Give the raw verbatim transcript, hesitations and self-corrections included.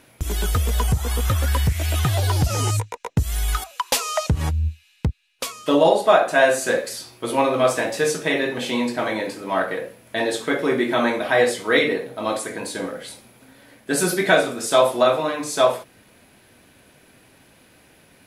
The Lulzbot Taz six was one of the most anticipated machines coming into the market, and is quickly becoming the highest rated amongst the consumers. This is because of the self-leveling, self